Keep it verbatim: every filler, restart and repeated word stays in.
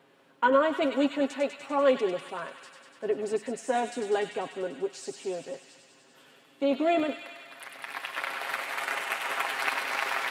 And I think we can take pride in the fact that it was a Conservative-led government which secured it. The agreement